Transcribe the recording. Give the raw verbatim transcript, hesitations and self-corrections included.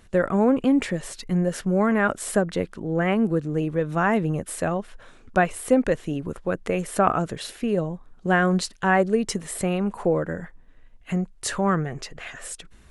their own interest in this worn-out subject languidly reviving itself by sympathy with what they saw others feel, lounged idly to the same quarter and tormented Hester.